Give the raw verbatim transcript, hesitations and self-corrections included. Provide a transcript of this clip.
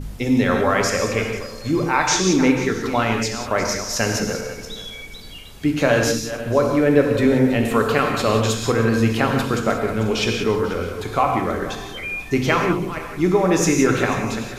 in there where I say, okay, you actually make your clients price sensitive. Because what you end up doing, and for accountants, I'll just put it as the accountant's perspective, and then we'll shift it over to, to copywriters. The accountant, you go in to see the accountant,